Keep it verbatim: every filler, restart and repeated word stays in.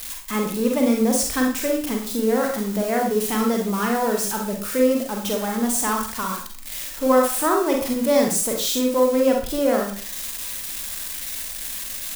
and even in this country can here and there be found admirers of the creed of Joanna Southcott, who are firmly convinced that she will reappear